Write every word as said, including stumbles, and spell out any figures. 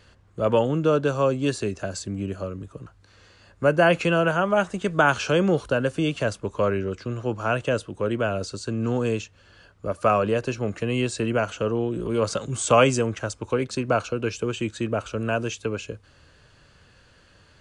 و با اون داده ها یه سری تصمیم گیری ها رو میکنن. و در کنار هم وقتی که بخش های مختلف یک کسب و کاری رو، چون خب هر کسب و کاری بر اساس نوعش و فعالیتش ممکنه یه سری بخش ها رو، یا مثلا اون سایز اون کسب و کار یک سری بخش ها رو داشته باشه، یک سری بخش ها رو نداشته باشه.